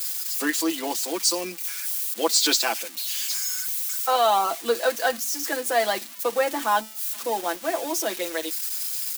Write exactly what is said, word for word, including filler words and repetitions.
briefly your thoughts on what's just happened? Oh, look, I was just going to say, like, but we're the hardcore one. We're also getting ready